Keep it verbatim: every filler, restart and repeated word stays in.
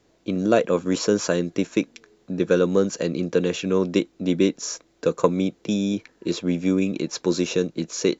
in light of recent scientific developments and International de debates the committee is reviewing its position IT said